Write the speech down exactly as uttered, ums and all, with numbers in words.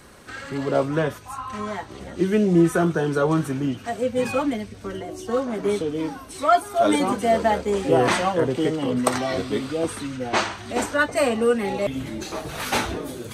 he would have left. Yeah, yeah. Even me, sometimes I want to leave. Uh, even so many people left, so many, so they brought so many together. They, yeah, some came and they, like, they just see that. They started alone and then.